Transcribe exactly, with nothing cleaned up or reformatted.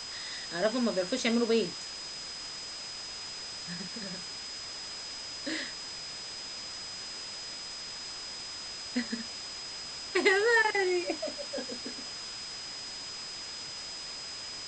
اعرفهم ما بيعرفوش يعملوا بيض. يا ماري